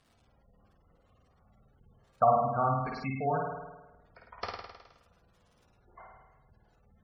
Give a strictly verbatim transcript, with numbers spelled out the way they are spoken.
Donkey Kong sixty-four.